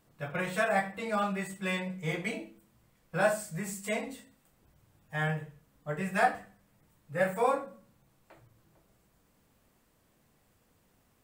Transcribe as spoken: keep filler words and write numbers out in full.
the pressure acting on this plane A B plus this change, and what is that? Therefore,